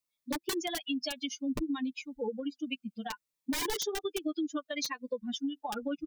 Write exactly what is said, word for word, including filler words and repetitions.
দক্ষিণ জেলা ইনচার্জ শম্ভু মানিক সহ বরিষ্ঠ ব্যক্তিত্বরা। মন্ডল সভাপতি গৌতম সরকারের স্বাগত ভাষণের পর বৈঠক